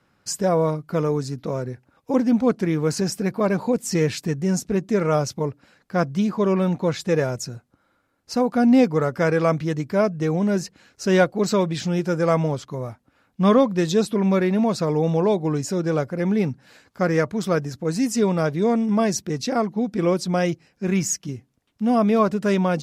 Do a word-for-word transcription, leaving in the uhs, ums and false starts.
steaua călăuzitoare, ori dimpotrivă se strecoară hoțește dinspre Tiraspol ca dihorul în coștereață, sau ca negura care l-a împiedicat de unăzi să ia cursa obișnuită de la Moscova. Noroc de gestul mărinimos al omologului său de la Kremlin, care i-a pus la dispoziție un avion mai special cu piloți mai rischi. Nu am eu atâta imagine